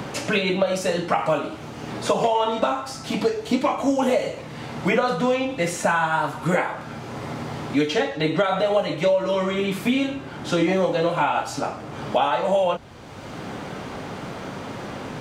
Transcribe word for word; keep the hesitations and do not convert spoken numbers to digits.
played myself properly. So horny box, keep it, keep a cool head. We're not doing the soft grab. You check, they grab them what the girl don't really feel, so you don't get no hard slap. While you hold